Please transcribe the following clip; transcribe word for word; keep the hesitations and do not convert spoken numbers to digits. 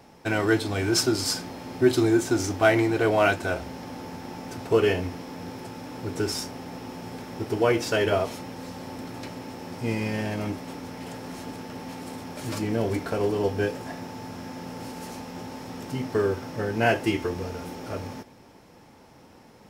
I know originally this is originally this is the binding that I wanted to to put in with this with the white side up, and as you know, we cut a little bit deeper, or not deeper, but a, a